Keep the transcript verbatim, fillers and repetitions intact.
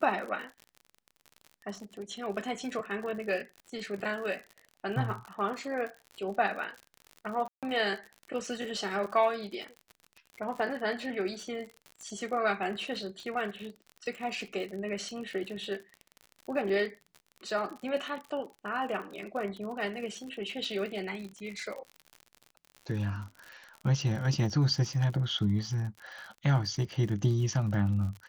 百万还是九千，我不太清楚韩国那个技术单位，反正好好像是九百万。然后后面宙斯就是想要高一点，然后反正反正就是有一些奇奇怪怪，反正确实 T 一 就是最开始给的那个薪水，就是我感觉只要因为他都拿了两年冠军，我感觉那个薪水确实有点难以接受。对呀、啊，而且而且宙斯现在都属于是 L C K 的第一上单了，